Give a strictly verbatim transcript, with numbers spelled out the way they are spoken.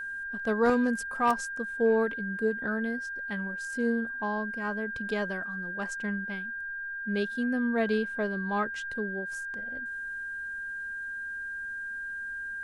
But the Romans crossed the ford in good earnest, and were soon all gathered together on the western bank, making them ready for the march to Wulfstead.